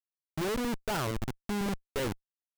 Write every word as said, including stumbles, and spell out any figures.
The only sound